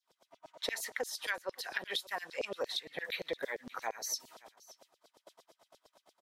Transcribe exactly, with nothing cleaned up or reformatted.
Jessica struggled to understand English in her kindergarten class.